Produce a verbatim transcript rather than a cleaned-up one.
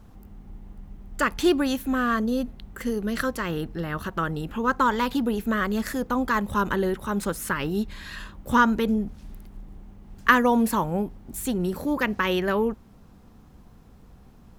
จากที่บรีฟมานี่คือไม่เข้าใจแล้วค่ะตอนนี้เพราะว่าตอนแรกที่บรีฟมาเนี่ยคือต้องการความ alert ความสดใสความเป็นอารมณ์สองสิ่งนี้คู่กันไปแล้ว